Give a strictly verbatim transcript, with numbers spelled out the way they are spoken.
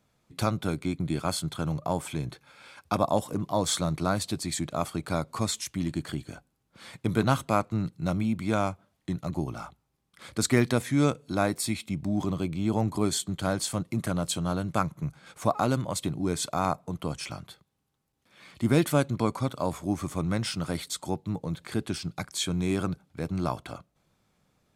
Tante gegen die Rassentrennung auflehnt. Aber auch im Ausland leistet sich Südafrika kostspielige Kriege. Im benachbarten Namibia, in Angola. Das Geld dafür leiht sich die Burenregierung größtenteils von internationalen Banken, vor allem aus den U S A und Deutschland. Die weltweiten Boykottaufrufe von Menschenrechtsgruppen und kritischen Aktionären werden lauter.